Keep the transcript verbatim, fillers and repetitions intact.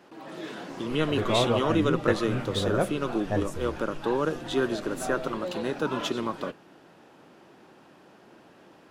Il mio amico Signori ve lo presento, Serafino Gubbio, è operatore, gira disgraziato una macchinetta ad un cinematografo.